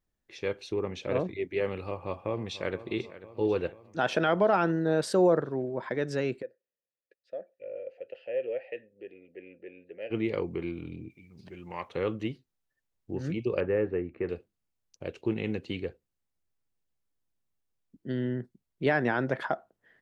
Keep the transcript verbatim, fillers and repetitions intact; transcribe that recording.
شاف صورة مش عارف اه. ايه بيعمل ها ها ها مش عارف ايه هو ده. عشان عبارة عن صور وحاجات زي كده. صح. آه، فتخيل واحد بال... بال... بالدماغ دي او بال... بالمعطيات دي وفي امم. ايده أداة زي كده، هتكون ايه النتيجة؟ امم. يعني عندك حق.